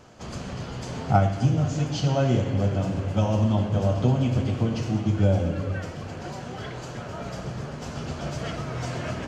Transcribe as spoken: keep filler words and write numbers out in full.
одиннадцать человек в этом головном пелотоне потихонечку убегают.